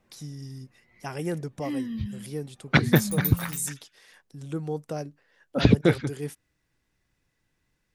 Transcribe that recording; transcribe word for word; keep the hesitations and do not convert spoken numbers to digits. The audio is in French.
qui... Il n'y a rien de pareil. Rien du tout. Que ce soit le physique, le mental, la manière de réfléchir.